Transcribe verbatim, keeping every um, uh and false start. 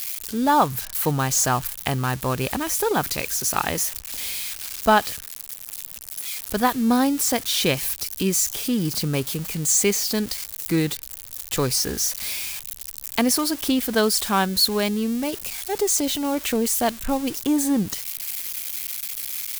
love for myself and my body, and I still love to exercise. But, but that mindset shift is key to making consistent, good choices. And it's also key for those times when you make a decision or a choice that probably isn't